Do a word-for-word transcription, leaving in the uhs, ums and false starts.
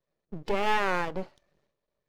Dad